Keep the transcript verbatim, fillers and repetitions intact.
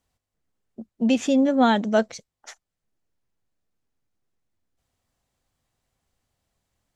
Bir filmi vardı bak.